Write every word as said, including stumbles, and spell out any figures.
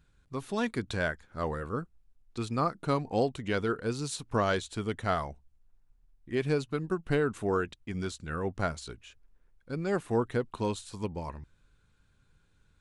The flank attack, however, does not come altogether as a surprise to the cow. It has been prepared for it in this narrow passage, and therefore kept close to the bottom.